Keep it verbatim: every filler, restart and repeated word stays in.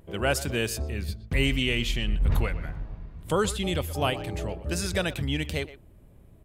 The rest of this is aviation equipment. First, you need a flight controller. This is going to communicate